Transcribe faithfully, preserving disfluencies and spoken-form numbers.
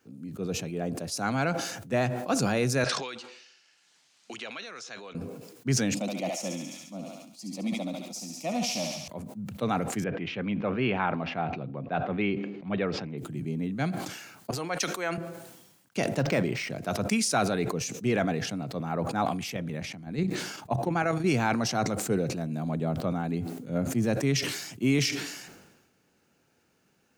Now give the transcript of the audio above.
gazdasági irányítás számára, de az a helyzet, hogy ugye Magyarországon bizonyos metrikák szerint, vagy szinte minden metrika szerint kevesebb a tanárok fizetése, mint a vé hármas átlagban, tehát a, v, a Magyarország nélküli vé négyben, azonban csak olyan, tehát kevéssel. Tehát ha tíz százalékos béremelés lenne a tanároknál, ami semmire sem elég, akkor már a vé hármas átlag fölött lenne a magyar tanári fizetés, és